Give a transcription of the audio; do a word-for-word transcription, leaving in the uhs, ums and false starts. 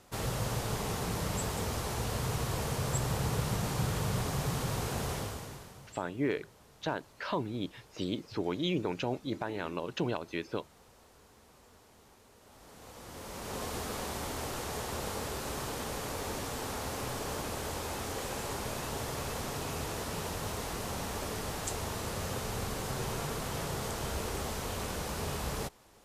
反越战、抗议及左翼运动中亦扮演了重要角色。